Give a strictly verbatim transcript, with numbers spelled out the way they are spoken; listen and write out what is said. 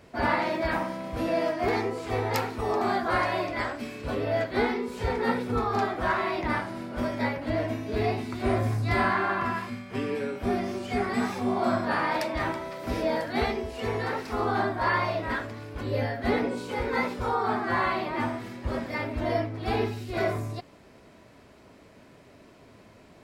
Weihnachten, wir wünschen euch frohe Weihnachten, wir wünschen euch frohe Weihnachten und ein glückliches Jahr. Wir wünschen euch frohe Weihnachten, wir wünschen euch frohe Weihnachten, wir wünschen euch frohe Weihnachten und ein glückliches Jahr.